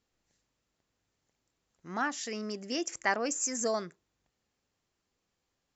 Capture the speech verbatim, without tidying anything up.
маша и медведь второй сезон